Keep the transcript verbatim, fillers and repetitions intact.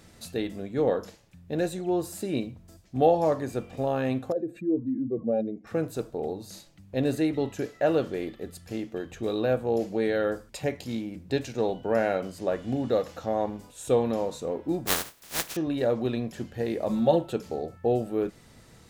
upstate New York. And as you will see, Mohawk is applying quite a few of the Uber branding principles and is able to elevate its paper to a level where techie digital brands like moo dot com, Sonos, or Uber actually are willing to pay a multiple over